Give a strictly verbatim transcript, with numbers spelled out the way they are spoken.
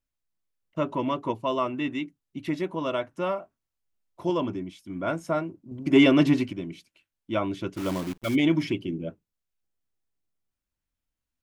Taco mako falan dedik. İçecek olarak da kola mı demiştim ben. Sen bir de yanına caciki demiştik. Yanlış hatırlamadıysam. Menü bu şekilde.